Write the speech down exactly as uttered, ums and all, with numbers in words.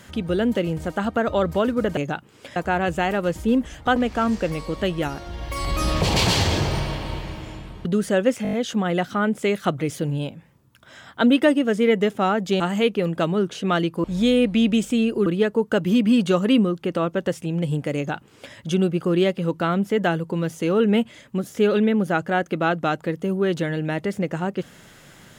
की बुलंद तरीन सतह पर और बॉलीवुड देगा। अदाकारा ज़ायरा वसीम बाद में काम करने को तैयार। उर्दू सर्विस है, शुमाइला खान से खबरें सुनिए। अमेरिका की वज़ीर दिफा कहा है कि उनका मुल्क शुमाली को ये बीबीसी कोरिया को कभी भी जौहरी मुल्क के तौर पर तस्लीम नहीं करेगा। जनूबी कोरिया के हुकाम से दारकूमत सियोल में सियोल में मुज़ाकरात के बाद बात करते हुए जर्नल मैटर्स ने कहा कि